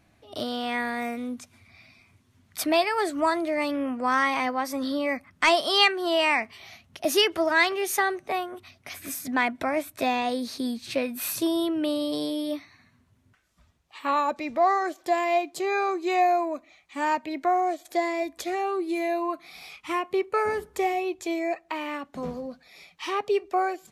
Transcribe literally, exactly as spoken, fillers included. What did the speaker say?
And Tomato was wondering why I wasn't here. I am here. Is he blind or something? Because this is my birthday. He should see me. Happy birthday to you. Happy birthday to you. Happy birthday, dear Apple. Happy birthday.